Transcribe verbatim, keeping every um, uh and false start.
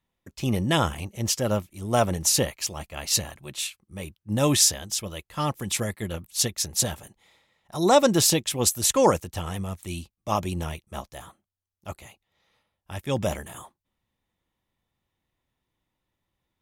thirteen and nine instead of eleven and six, like I said, which made no sense with a conference record of six and seven. eleven to six was the score at the time of the Bobby Knight meltdown. Okay, I feel better now.